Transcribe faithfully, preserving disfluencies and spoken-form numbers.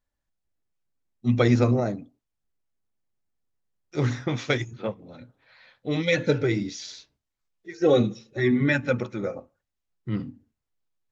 Um país online. Um país online. Um meta-país. Diz onde? Em Meta Portugal. Hum.